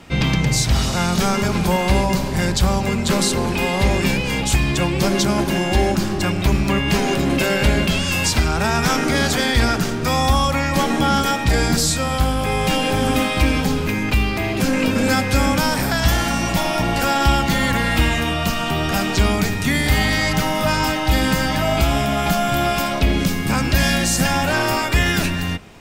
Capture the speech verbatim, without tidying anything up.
사랑하면 뭐해 정 혼자서 뭐해 순정만져고 장 눈물뿐인데 사랑한 게 죄야 너를 원망하겠어 나 떠나 행복하기를 간절히 기도할게요 단 내 사랑